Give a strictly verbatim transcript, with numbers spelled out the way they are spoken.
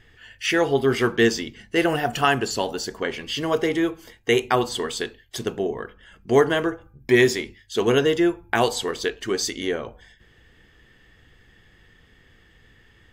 Shareholders are busy. They don't have time to solve this equation. So you know what they do? They outsource it to the board. Board member, busy. So what do they do? Outsource it to a C E O.